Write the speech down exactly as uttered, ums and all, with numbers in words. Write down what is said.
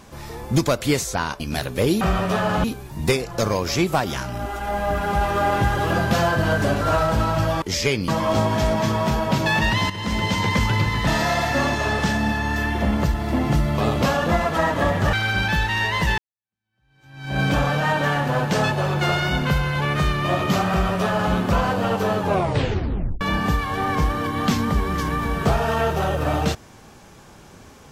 după piesa Merveille de Roger Vaillant. Genii.